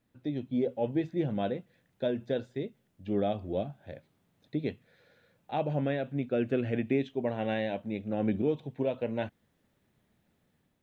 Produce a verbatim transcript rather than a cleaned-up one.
क्योंकि ये ऑब्वियसली हमारे कल्चर से जुड़ा हुआ है। ठीक है, अब हमें अपनी कल्चरल हेरिटेज को बढ़ाना है, अपनी इकोनॉमिक ग्रोथ को पूरा करना है।